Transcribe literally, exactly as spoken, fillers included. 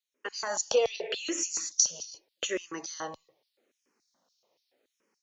Has Gary Busey's teeth dream again?